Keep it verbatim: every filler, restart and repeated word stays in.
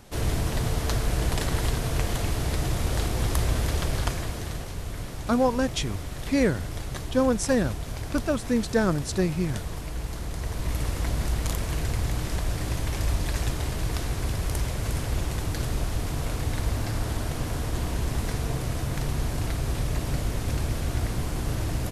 I won't let you. Here, Joe and Sam, put those things down and stay here.